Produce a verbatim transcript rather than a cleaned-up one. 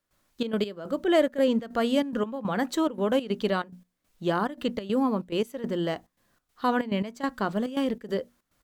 என்னுடைய வகுப்புல இருக்கிற இந்த பையன் ரொம்ப மனச்சோர்வோட இருக்கிறான். யாருகிட்டயும் அவன் பேசுறதில்ல. அவன நினைச்சா கவலையா இருக்குது.